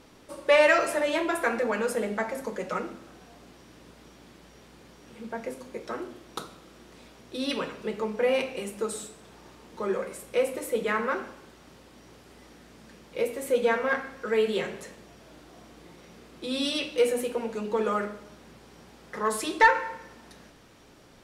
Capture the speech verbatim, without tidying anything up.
pero se veían bastante buenos. El empaque es coquetón. El empaque es coquetón. Y bueno, me compré estos colores. Este se llama, este se llama Radiant. Y es así como que un color rosita.